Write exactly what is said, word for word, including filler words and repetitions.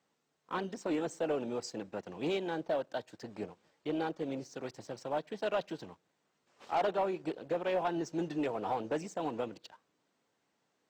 አንድ ሰው የመሰለውን የሚወስንበት ነው ይሄ እናንተ ያወጣችሁት ህግ ነው የናንተ ሚኒስትሮች ተሰብስባችሁ የሰራችሁት ነው አረጋዊ ገብረ ዮሐንስ ምንድነው የሆነ አሁን በዚህ ሰሞን በምርጫ